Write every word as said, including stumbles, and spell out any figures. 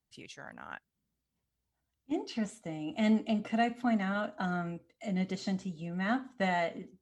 future or not. Interesting. And and could I point out, um, in addition to U M A P, that